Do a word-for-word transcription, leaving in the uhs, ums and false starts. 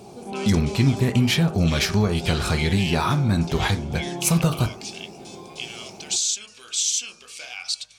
يمكنك إنشاء مشروعك الخيري عمن تحب. صدقت.